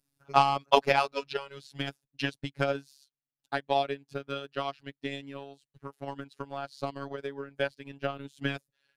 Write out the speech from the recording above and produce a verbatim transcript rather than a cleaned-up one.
Um, okay, I'll go Jonnu Smith just because I bought into the Josh McDaniels performance from last summer where they were investing in Jonnu Smith.